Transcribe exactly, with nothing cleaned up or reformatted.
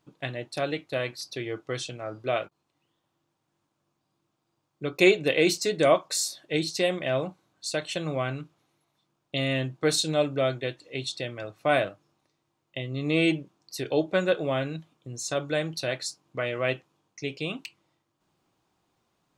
and italic tags to your personal blog. Locate the htdocs H T M L section one and personalblog.html file. And you need to open that one in Sublime Text by right-clicking